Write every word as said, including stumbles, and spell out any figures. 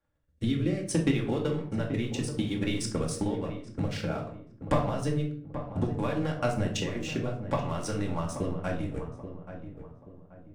является переводом на греческий еврейского слова «машиах» – «помазанник», буквально означающего «помазанный маслом оливы».